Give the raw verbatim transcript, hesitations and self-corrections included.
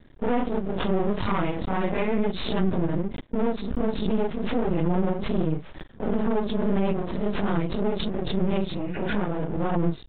The resident was hired by a very rich gentleman who was supposed to be a Sicilian or Maltese, but the host was unable to decide to which of the two nations the traveler belonged.